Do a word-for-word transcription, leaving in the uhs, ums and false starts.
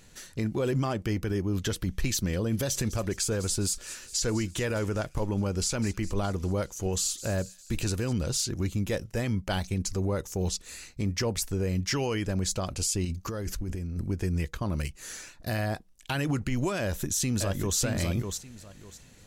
In, well, it might be, but it will just be piecemeal. Invest in public services so we get over that problem where there's so many people out of the workforce uh, because of illness. If we can get them back into the workforce in jobs that they enjoy, then we start to see growth within within the economy. Uh, and it would be worth, it seems like uh, you're saying, like you're, seems like you're